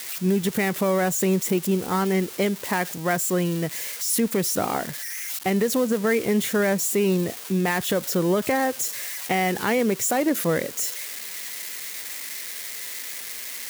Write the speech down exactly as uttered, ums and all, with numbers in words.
New Japan Pro Wrestling taking on an Impact Wrestling superstar. And this was a very interesting matchup to look at, and I am excited for it.